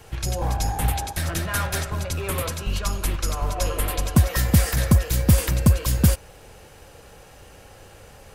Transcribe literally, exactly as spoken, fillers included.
And now we're from the era of these young people are awake.